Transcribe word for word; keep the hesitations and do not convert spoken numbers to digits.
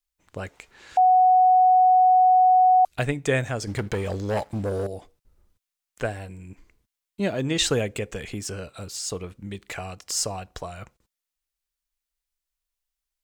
Like, I think Danhausen could be a lot more than, you know, initially I get that he's a, a sort of mid-card side player.